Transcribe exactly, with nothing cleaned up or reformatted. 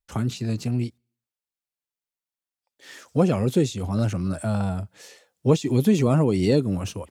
传奇的经历。我小时候最喜欢的什么呢？呃，我喜我最喜欢是我爷爷跟我说，